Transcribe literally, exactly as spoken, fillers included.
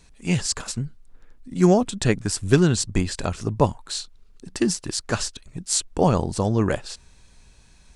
"Yes, cousin, you ought to take this villainous beast out of the box. It is disgusting. It spoils all the rest."